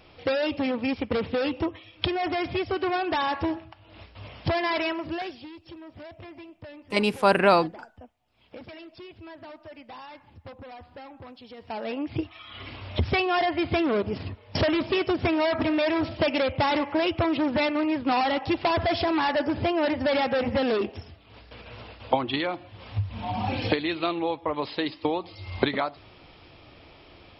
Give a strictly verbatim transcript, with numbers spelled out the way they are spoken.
prefeito e o vice-prefeito, que no exercício do mandato tornaremos legítimos representantes Jennifer Rogue. Excelentíssimas autoridades, população pontigessalense, senhoras e senhores, solicito o senhor primeiro secretário Cleiton José Nunes Nora que faça a chamada dos senhores vereadores eleitos. Bom dia, feliz ano novo para vocês todos, obrigado.